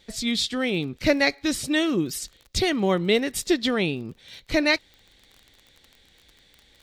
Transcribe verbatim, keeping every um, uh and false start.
As you stream, connect the snooze. ten more minutes to dream. Connect.